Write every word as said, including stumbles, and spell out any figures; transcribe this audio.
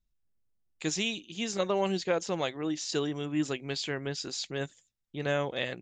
Because he he's another one who's got some like really silly movies like Mister and Missus Smith, you know, and